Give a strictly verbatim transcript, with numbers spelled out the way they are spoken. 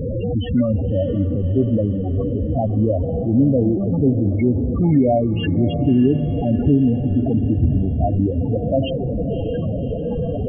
and a deadline for the third year. Remember, we proposed just two years grace period and payment to be completed in the third year. The first